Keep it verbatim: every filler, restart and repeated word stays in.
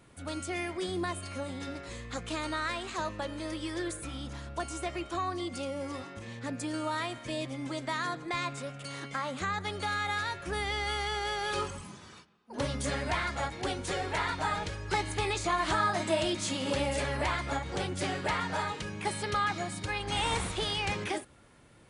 Winter we must clean. How can I help? I'm new, you see. What does every pony do? How do I fit in without magic? I haven't got a clue. Winter wrap up, winter wrap up. Let's finish our holiday cheer. Winter wrap up, winter wrap up. 'Cause tomorrow spring is here. 'Cause